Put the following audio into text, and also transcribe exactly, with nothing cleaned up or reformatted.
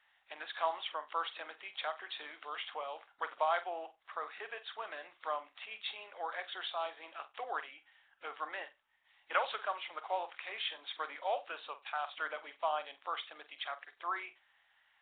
And this comes from First Timothy chapter two, verse twelve, where the Bible prohibits women from teaching or exercising authority over men. It also comes from the qualifications for the office of pastor that we find in First Timothy chapter three.